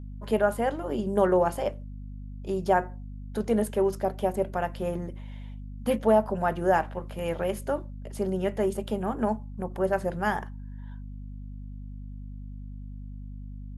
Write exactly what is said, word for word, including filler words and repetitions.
quiero hacerlo y no lo va a hacer. Y ya tú tienes que buscar qué hacer para que él te pueda como ayudar, porque de resto, si el niño te dice que no, no, no puedes hacer nada.